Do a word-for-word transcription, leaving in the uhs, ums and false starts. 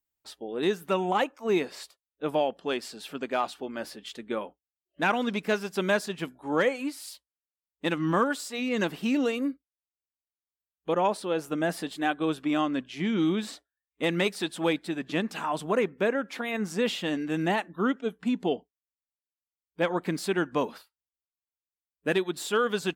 gospel. It is the likeliest of all places for the gospel message to go. Not only because it's a message of grace and of mercy and of healing, but also as the message now goes beyond the Jews and makes its way to the Gentiles. What a better transition than that group of people that were considered both. That it would serve as a